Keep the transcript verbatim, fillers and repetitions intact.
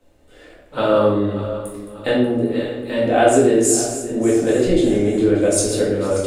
Um, and, and as it is with meditation, you need to invest a certain amount of